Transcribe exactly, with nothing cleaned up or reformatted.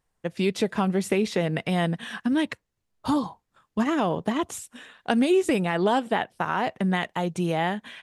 a future conversation. And I'm like, oh, wow, that's amazing. I love that thought and that idea.